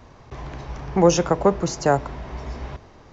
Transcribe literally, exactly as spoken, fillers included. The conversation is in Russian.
боже какой пустяк